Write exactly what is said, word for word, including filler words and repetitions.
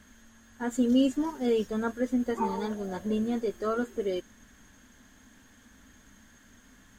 Asimismo, edita una presentación en algunas líneas de todos los periódicos.